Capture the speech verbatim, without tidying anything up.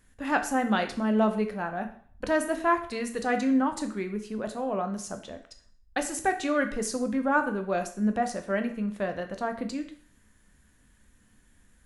Perhaps I might, my lovely Clara, but as the fact is that I do not agree with you at all on the subject, I suspect your epistle would be rather the worse than the better for anything further that I could do.